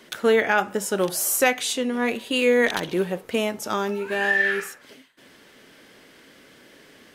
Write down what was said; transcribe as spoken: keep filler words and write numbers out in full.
clear out this little section right here. I do have pants on, you guys.